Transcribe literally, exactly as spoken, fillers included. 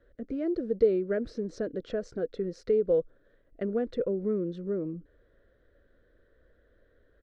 At the end of the day, Remsen sent the chestnut to his stable and went to Orun's room.